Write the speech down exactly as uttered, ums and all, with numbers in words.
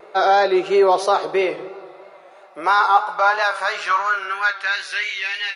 آله وصحبه. ما أقبل فجر وتزينت